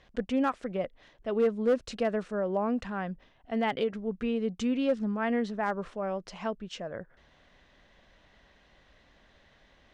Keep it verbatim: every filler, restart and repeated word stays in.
But do not forget that we have lived together for a long time, and that it will be the duty of the miners of Aberfoyle to help each other.